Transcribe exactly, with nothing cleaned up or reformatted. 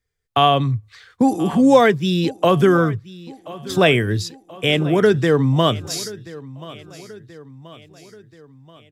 Um, who who are the other players, and what are their months?